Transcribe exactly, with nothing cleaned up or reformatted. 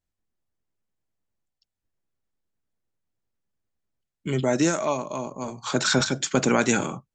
من بعديها اه اه اه خد خد خد في الفتره اللي بعديها اه